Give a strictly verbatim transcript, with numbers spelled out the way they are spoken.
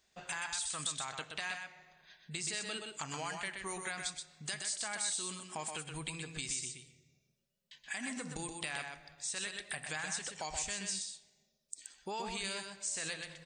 Apps from Startup tab. Disable unwanted programs that start soon after booting the P C. And in the Boot tab, select Advanced Options. Over here, select